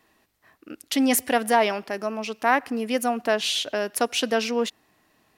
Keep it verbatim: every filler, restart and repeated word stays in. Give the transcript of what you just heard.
czy nie sprawdzają tego, może tak, nie wiedzą też, co przydarzyło się